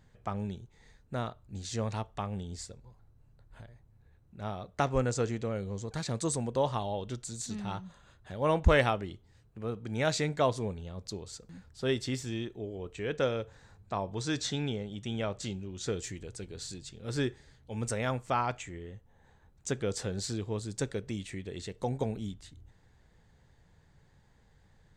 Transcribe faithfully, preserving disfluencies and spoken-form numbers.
帮你，那你希望他帮你什么？那大部分的社区都会有人说，他想做什么都好哦，我就支持他。嗯、我拢配合你，你要先告诉我你要做什么。所以其实我觉得，倒不是青年一定要进入社区的这个事情，而是我们怎样发掘这个城市或是这个地区的一些公共议题。